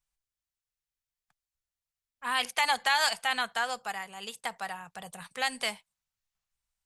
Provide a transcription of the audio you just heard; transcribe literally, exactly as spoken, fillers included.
Ah, ¿él está anotado, está anotado para la lista para, para trasplante?